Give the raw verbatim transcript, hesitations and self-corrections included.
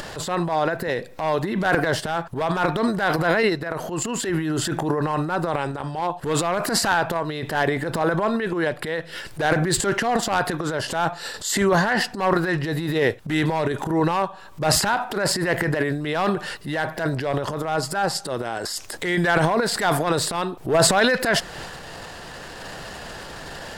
انسان به حالت عادی برگشته و مردم دغدغه‌ای در خصوص ویروس کرونا ندارند، اما وزارت صحت عامه تحریک طالبان میگوید که در بیست و چهار ساعت گذشته سی و هشت مورد جدید بیماری کرونا به ثبت رسیده که در این میان یک تن جان خود را از دست داده است. این در حالی است که افغانستان وسایل تشخیص